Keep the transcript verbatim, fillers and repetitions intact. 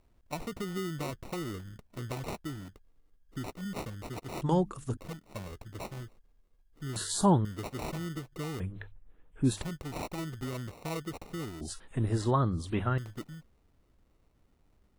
Offer to ruin by polling and by speed. His incense is the smoke of the campfire to the south. His song is the sound of going, whose temples stand beyond the farthest hills, and his lands behind the east.